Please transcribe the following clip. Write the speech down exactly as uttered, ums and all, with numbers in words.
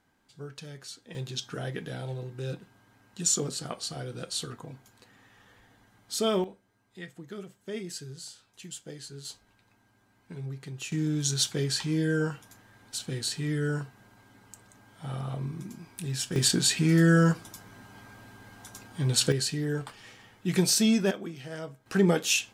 vertex and just drag it down a little bit, just so it's outside of that circle. So if we go to faces, choose faces, and we can choose this face here, this face here, um, these faces here, and this face here. You can see that we have pretty much